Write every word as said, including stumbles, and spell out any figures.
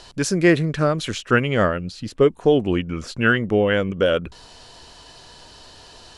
Disengaging Tom's restraining arms, he spoke coldly to the sneering boy on the bed.